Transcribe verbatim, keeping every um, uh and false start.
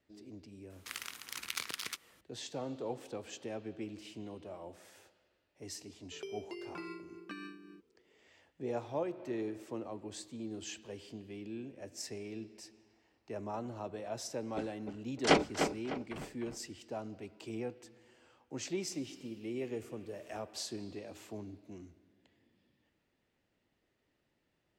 in dir. Das stand oft auf Sterbebildchen oder auf hässlichen Spruchkarten. Wer heute von Augustinus sprechen will, erzählt, der Mann habe erst einmal ein liederliches Leben geführt, sich dann bekehrt und schließlich die Lehre von der Erbsünde erfunden.